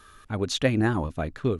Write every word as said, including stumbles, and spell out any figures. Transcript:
I would stay now if I could,